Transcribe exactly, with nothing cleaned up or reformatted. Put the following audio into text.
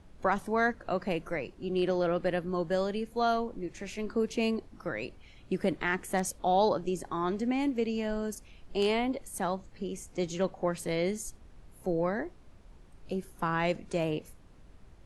Breath work, okay, great. You need a little bit of mobility flow, nutrition coaching, great. You can access all of these on-demand videos and self-paced digital courses for a five-day